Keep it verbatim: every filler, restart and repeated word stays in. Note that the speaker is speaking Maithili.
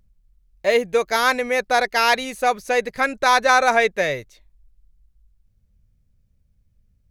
एहि दोकानमे तरकारीसभ सदिखन ताजा रहैत अछि।